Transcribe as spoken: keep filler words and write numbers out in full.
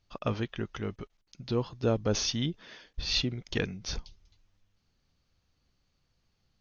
avec le club d'Ordabasy Chymkent.